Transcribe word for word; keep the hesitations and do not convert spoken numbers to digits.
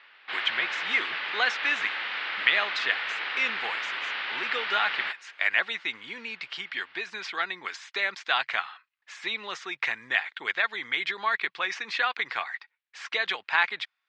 which makes you less busy. Mail checks, invoices, legal documents, and everything you need to keep your business running with Stamps dot com. Seamlessly connect with every major marketplace and shopping cart. Schedule package